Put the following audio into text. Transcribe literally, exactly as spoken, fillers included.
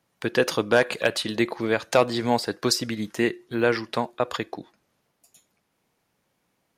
Peut-être Bach a-t-il découvert tardivement cette possibilité, l'ajoutant après coup.